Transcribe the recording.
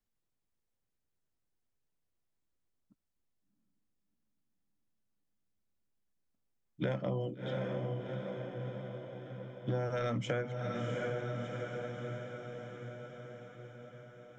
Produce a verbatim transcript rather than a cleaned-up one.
لا أول لا لا لا مش عارف.